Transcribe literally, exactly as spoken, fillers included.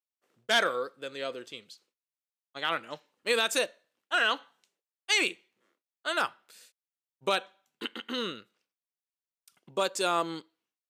better than the other teams. Like, I don't know. Maybe that's it. I don't know. Maybe. I don't know. But, but, um,